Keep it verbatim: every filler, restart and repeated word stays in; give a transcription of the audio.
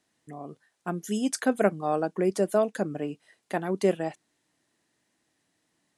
am fyd cyfryngol a gwleidyddol Cymru gan awduriaeth.